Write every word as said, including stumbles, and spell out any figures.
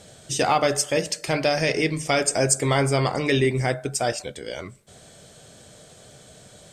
Das öffentliche Arbeitsrecht kann daher ebenfalls als gemeinsame Angelegenheit bezeichnet werden.